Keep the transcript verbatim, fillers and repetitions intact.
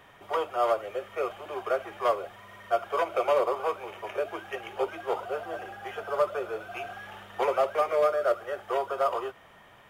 Pojednávanie Mestského súdu v Bratislave, na ktorom sa malo rozhodnúť o prepustení obidvoch väznených z vyšetrovacej väzby, bolo naplánované na dnes do obeda o